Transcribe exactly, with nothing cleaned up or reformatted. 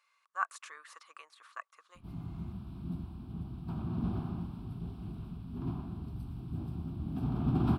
That's true, said Higgins reflectively.